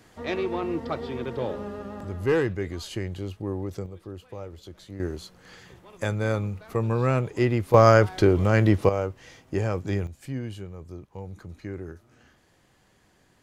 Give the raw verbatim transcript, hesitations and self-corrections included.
anyone touching it at all. The very biggest changes were within the first five or six years. And then from around eighty-five to ninety-five, you have the infusion of the home computer.